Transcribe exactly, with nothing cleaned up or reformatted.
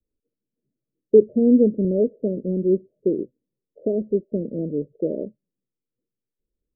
It turns into North Saint Andrew's Street, crosses Saint Andrew's Square.